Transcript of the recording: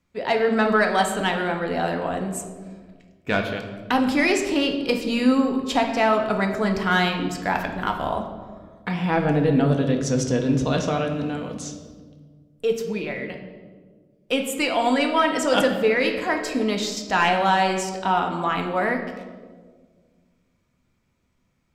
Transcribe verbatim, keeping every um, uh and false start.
I remember it less than I remember the other ones. Gotcha. I'm curious, Kate, if you checked out A Wrinkle in Time's graphic novel. I haven't. I didn't know that it existed until I saw it in the notes. It's weird. It's the only one, so it's a very cartoonish, stylized um, line work.